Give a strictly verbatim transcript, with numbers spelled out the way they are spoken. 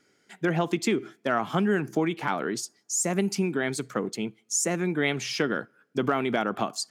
They're healthy too. They're one hundred forty calories, seventeen grams of protein, seven grams sugar, the brownie batter puffs.